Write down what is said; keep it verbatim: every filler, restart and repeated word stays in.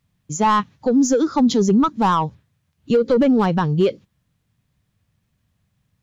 ra, cũng giữ không cho dính mắc vào yếu tố bên ngoài bảng điện.